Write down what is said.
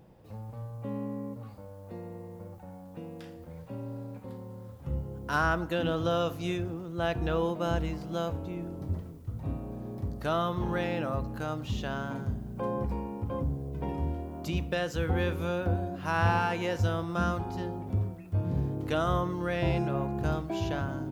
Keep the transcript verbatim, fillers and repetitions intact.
I'm gonna love you like nobody's loved you, come rain or come shine. Deep as a river, high as a mountain, come rain or come shine.